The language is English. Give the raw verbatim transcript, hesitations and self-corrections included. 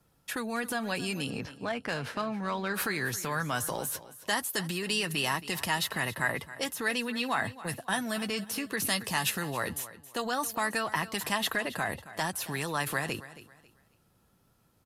Rewards on what you need, like a foam roller for your sore muscles. That's the beauty of the Active Cash credit card. It's ready when you are, with unlimited two percent cash rewards. The Wells Fargo Active Cash credit card. That's real life ready.